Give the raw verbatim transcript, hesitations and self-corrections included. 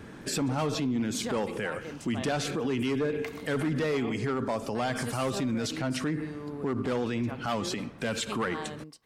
Some housing units built there. We desperately need it. Every day we hear about the lack of housing in this country. We're building housing. That's great.